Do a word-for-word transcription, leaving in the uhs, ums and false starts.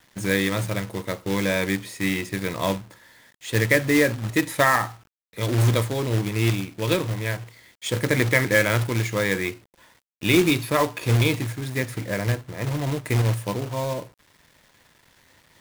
زي مثلا كوكاكولا، بيبسي، سيفن اب. الشركات ديت بتدفع، وفودافون وجنيل وغيرهم، يعني الشركات اللي بتعمل اعلانات كل شويه دي، ليه بيدفعوا كميه الفلوس ديت في الاعلانات مع ان هم ممكن يوفروها